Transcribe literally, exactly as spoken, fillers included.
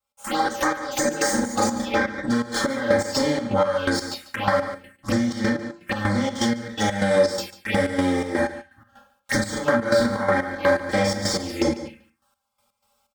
Consumer doesn't